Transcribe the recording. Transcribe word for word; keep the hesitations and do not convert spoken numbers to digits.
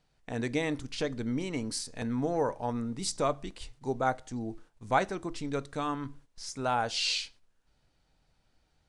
And again, to check the meanings and more on this topic, go back to vital coaching dot com slash